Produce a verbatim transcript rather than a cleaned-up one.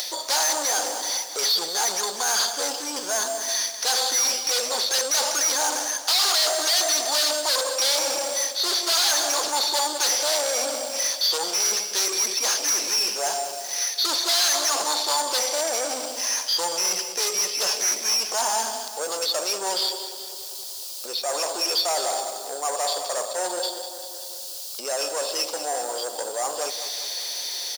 Montaña es un año más de vida, casi que no se me aflija. Ahora le digo el porqué, sus años no son vejez, son experiencias vividas. Sus años no son vejez, son experiencias vividas. Bueno, mis amigos, les habla Julio Sala. Un abrazo para todos y algo así como recordando al